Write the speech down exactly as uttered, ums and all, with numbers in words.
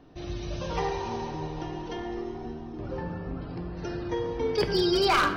这第一呀。